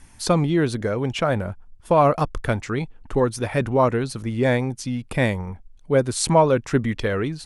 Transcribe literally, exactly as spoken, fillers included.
Some years ago in China, far up country, towards the headwaters of the Yangtze Kiang, where the smaller tributaries,